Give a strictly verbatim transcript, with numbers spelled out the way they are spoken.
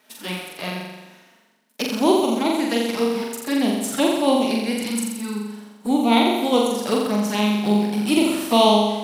spreekt. En ik hoop oprecht dat je ook hebt kunnen terughoren in dit interview hoe waardevol het dus ook kan zijn om in ieder geval